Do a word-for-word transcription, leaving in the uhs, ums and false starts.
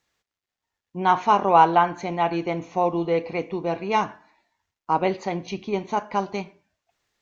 Nafarroa lantzen ari den foru dekretu berria, abeltzain txikientzat kalte.